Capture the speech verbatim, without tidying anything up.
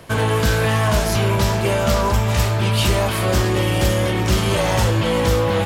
As you go, be careful in the alley.